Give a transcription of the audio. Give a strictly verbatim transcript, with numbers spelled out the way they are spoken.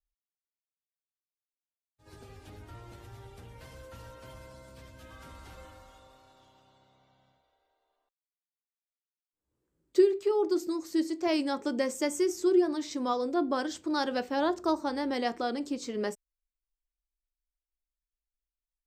Türkiyə ordusunun xüsusi təyinatlı dəstəsi Suriyanın şimalında Barış Pınarı və Fərat Qalxanı əməliyyatlarının keçirilməsi